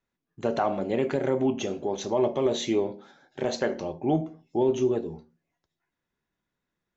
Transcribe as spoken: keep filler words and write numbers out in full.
de tal manera que rebutgen qualsevol apel·lació respecte al club o al jugador.